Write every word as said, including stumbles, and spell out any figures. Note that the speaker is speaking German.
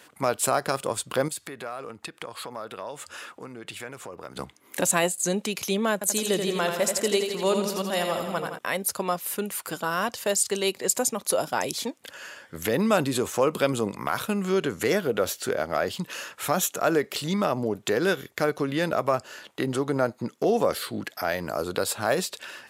mal zaghaft aufs Bremspedal und tippt auch schon mal drauf. Unnötig wäre eine Vollbremsung. Das heißt, sind die Klimaziele, die mal festgelegt wurden, es wurde ja mal irgendwann eins Komma fünf Grad festgelegt, ist das noch zu erreichen? Wenn man diese Vollbremsung machen würde, wäre das zu erreichen. Fast alle Klimamodelle kalkulieren aber den sogenannten Overshoot ein. Also das heißt,